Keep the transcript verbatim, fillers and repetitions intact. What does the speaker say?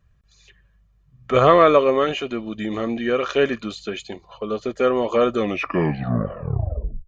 به هم علاقه‌مند شده بودیم، همدیگه رو خیلی دوست داشتیم. خلاصه ترم آخر دانشگاه